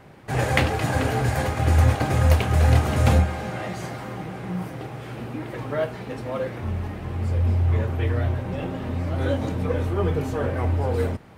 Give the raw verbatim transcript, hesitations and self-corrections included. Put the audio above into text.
Nice. Take a breath, get some water. So we have a big run. I was really concerned how poor we are.